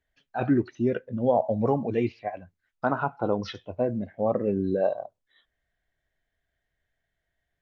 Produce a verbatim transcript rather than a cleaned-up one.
قابله كتير إن هو عمرهم قليل فعلًا، فأنا حتى لو مش هاستفاد من حوار ال